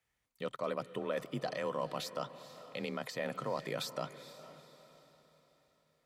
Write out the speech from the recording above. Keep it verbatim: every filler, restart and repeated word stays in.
jotka olivat tulleet Itä-Euroopasta, enimmäkseen Kroatiasta.